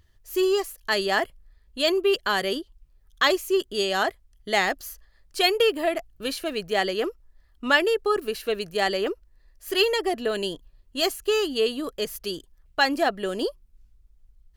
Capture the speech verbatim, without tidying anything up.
CSIR ఎన్బిఆర్ఐ, ICAR labs, Chandigarh విశ్వవిద్యాలయం, మణిపూర్ విశ్వవిద్యాలయం, శ్రీనగర్ లోని ఎస్కెఎయుఎస్టి, పంజాబ్ లోని